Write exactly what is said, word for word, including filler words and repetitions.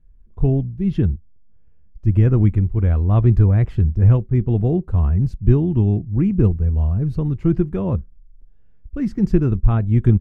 called Vision. Together we can put our love into action to help people of all kinds build or rebuild their lives on the truth of God. Please consider the part you can